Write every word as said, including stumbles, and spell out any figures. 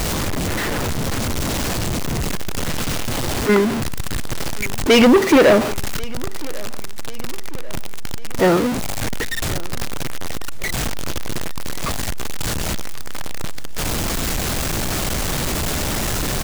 امم بيجيبوه كتير قوي. اه